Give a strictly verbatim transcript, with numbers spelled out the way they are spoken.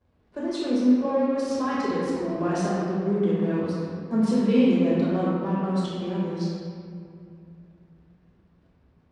For this reason, Glory was slighted at school by some of the ruder girls, and severely left alone by most of the others.